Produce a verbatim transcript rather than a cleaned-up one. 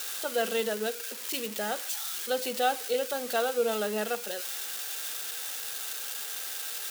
La darrera d'activitat, la ciutat era tancada durant la Guerra Freda.